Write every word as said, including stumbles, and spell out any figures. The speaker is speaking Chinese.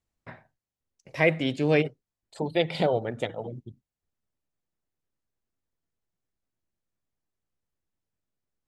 太低就会出现刚才我们讲的问题。